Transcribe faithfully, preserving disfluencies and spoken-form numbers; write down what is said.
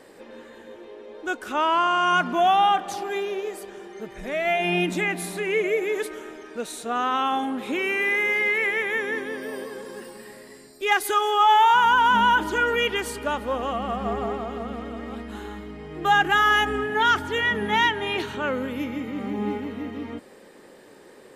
The cardboard trees, the painted seas, the sound here. Yes, a world to rediscover, but I'm not in any hurry.